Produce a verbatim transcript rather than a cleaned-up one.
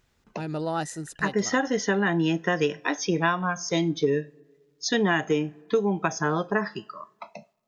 I'm a licensed peddler. A pesar de ser la nieta de Hashirama Senju, Tsunade tuvo un pasado trágico.